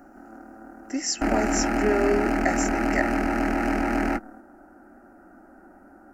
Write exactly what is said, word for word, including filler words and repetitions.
This was real as it gets.